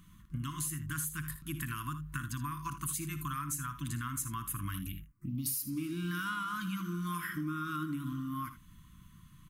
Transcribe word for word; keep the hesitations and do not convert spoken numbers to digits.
नौ से दस तक की तिलावत, तर्जमा और तफसीर कुरान सिरातुल जनान समात फरमाएंगे। बिस्मिल्लाहिर्रहमानिर्रहीम।